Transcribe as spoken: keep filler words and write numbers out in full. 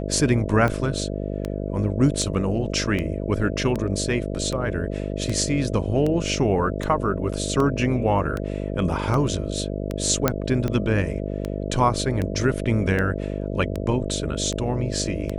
Sitting breathless on the roots of an old tree, with her children safe beside her, she sees the whole shore covered with surging water and the houses swept into the bay, tossing and drifting there like boats in a stormy sea.